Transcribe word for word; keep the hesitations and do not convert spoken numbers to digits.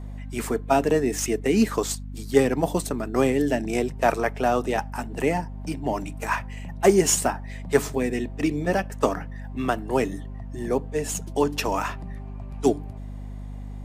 y fue padre de siete hijos: Guillermo, José Manuel, Daniel, Carla, Claudia, Andrea y Mónica. Ahí está, que fue del primer actor, Manuel López Ochoa. Tú,